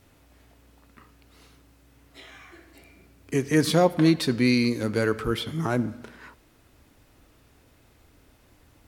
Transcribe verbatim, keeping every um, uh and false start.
it, it's helped me to be a better person. I'm